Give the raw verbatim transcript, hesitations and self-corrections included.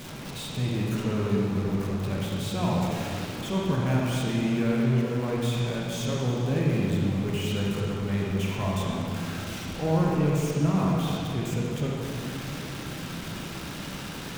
stated clearly within the text itself. So perhaps the uh, Israelites had several days in which they could have made this crossing. Or if not, if it took